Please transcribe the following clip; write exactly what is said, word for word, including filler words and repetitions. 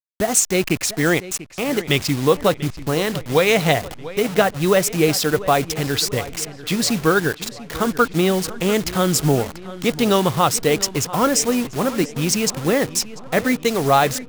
best steak experience, and it makes you look like you planned way ahead. They've got U S D A certified tender steaks, juicy burgers, comfort meals, and tons more. Gifting Omaha Steaks is honestly one of the easiest wins. Everything arrives